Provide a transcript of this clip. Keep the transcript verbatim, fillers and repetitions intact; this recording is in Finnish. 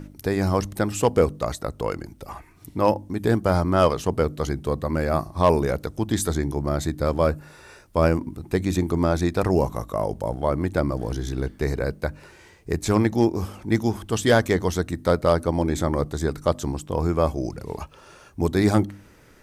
teidän olisi pitänyt sopeuttaa sitä toimintaa. No, mitenpähän mä sopeuttaisin tuota meidän hallia, että kutistasinko mä sitä vai, vai tekisinkö mä siitä ruokakaupan vai mitä mä voisin sille tehdä, että että se on niin kuin, niin kuin tuossa jääkiekossakin taitaa aika moni sanoa, että sieltä katsomusta on hyvä huudella. Mutta ihan